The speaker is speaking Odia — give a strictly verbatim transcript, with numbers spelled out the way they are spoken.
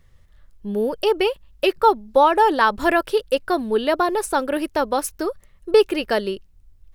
ମୁଁ ଏବେ ଏକ ବଡ଼ ଲାଭ ରଖି ଏକ ମୂଲ୍ୟବାନ ସଂଗୃହୀତ ବସ୍ତୁ ବିକ୍ରି କଲି।